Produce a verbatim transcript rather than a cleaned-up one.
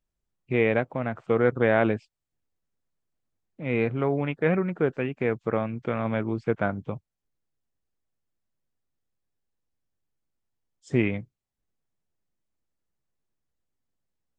que era con actores reales. Eh, es lo único, es el único detalle que de pronto no me guste tanto. Sí,